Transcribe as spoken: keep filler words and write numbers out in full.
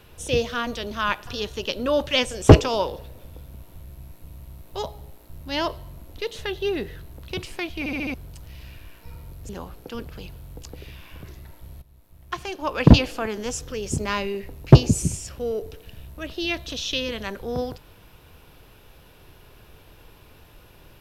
say hand on heart if they get no presents at all. Oh, well, good for you. Good for you. No, don't we? I think what we're here for in this place now, peace, hope, we're here to share in an old